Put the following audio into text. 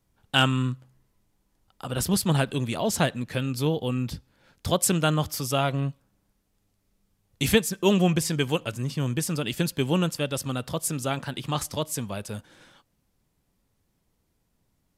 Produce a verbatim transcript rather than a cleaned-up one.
Ähm, aber das muss man halt irgendwie aushalten können so und trotzdem dann noch zu sagen, ich finde es irgendwo ein bisschen bewundernswert, also nicht nur ein bisschen, sondern ich finde es bewundernswert, dass man da trotzdem sagen kann, ich mach's trotzdem weiter.